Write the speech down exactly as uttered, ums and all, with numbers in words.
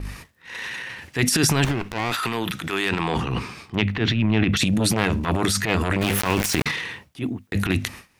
Teď se snažil pláchnout, kdo jen mohl. Někteří měli příbuzné v bavorské Horní Falci. Ti utekli k